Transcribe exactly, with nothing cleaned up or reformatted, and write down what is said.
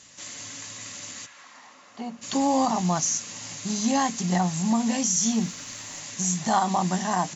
Ты тормоз, я тебя в магазин сдам обратно.